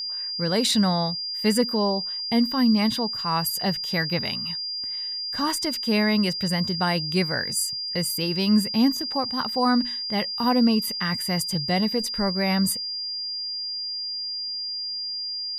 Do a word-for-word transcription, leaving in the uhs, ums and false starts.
relational, physical, and financial costs of caregiving. Cost of Caring is presented by Givers, a savings and support platform that automates access to benefits programs